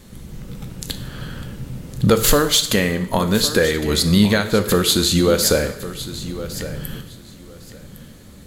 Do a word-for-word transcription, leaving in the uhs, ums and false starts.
The first game on this day was Niigata versus U S A.